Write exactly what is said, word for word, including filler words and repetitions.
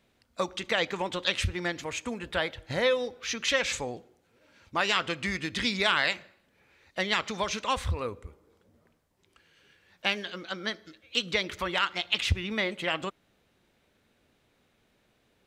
ook te kijken, want dat experiment was toen de tijd heel succesvol. Maar ja, dat duurde drie jaar en ja, toen was het afgelopen. En uh, ik denk van ja, een experiment, ja, dat